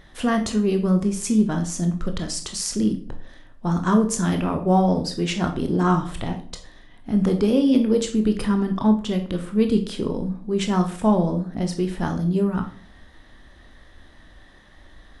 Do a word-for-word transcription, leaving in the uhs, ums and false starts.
Flattery will deceive us and put us to sleep, while outside our walls we shall be laughed at, and the day in which we become an object of ridicule, we shall fall as we fell in Ura.